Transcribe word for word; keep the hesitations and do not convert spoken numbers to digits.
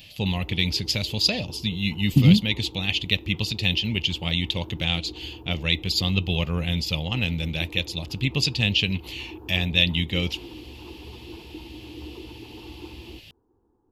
marketing, successful sales. You, you first mm-hmm. make a splash to get people's attention, which is why you talk about uh, rapists on the border and so on, and then that gets lots of people's attention, and then you go through